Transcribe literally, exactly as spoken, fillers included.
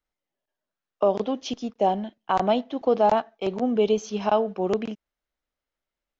Ordu txikitan amaituko da egun berezi hau borobiltzeko.